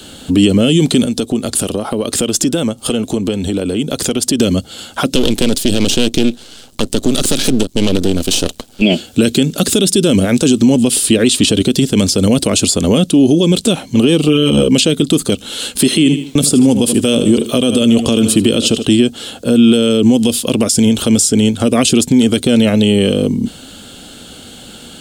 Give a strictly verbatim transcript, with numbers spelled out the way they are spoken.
بيما يمكن أن تكون أكثر راحة وأكثر استدامة، خلينا نكون بين هلالين أكثر استدامة، حتى وإن كانت فيها مشاكل قد تكون أكثر حدة مما لدينا في الشرق، نعم. لكن أكثر استدامة، يعني تجد موظف يعيش في شركته ثمان سنوات وعشر سنوات وهو مرتاح من غير مشاكل تذكر، في حين نفس الموظف إذا أراد أن يقارن في بيئات شرقية، الموظف أربع سنين خمس سنين، هذا عشر سنين إذا كان يعني